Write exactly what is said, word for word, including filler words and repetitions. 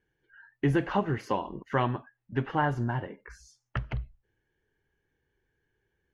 is a cover song from The Plasmatics.